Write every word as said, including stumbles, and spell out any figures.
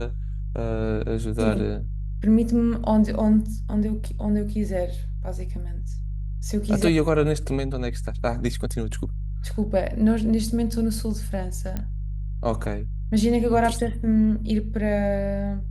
a ajudar Sim, a. permite-me onde, onde, onde eu, qui- onde eu quiser, basicamente. Se eu Ah, tu quiser. e agora neste momento onde é que estás? Ah, diz, continua, desculpa. Desculpa, nós, neste momento estou no sul de França. Ok, Imagina que agora interessante. apetece-me ir para,